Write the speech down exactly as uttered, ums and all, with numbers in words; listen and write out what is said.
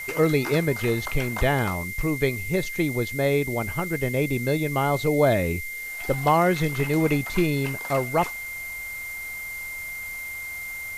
Early images came down, proving history was made one hundred eighty million miles away. The Mars Ingenuity team erupted